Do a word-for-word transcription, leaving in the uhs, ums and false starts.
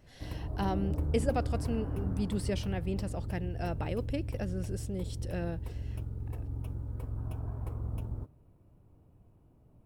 Ähm, ist aber trotzdem, wie du es ja schon erwähnt hast, auch kein äh, Biopic. Also es ist nicht... Äh,